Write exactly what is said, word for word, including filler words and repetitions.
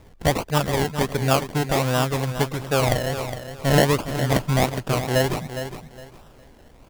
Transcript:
That's not all, they could not keep on longer than fifty cell, and that is enough market population.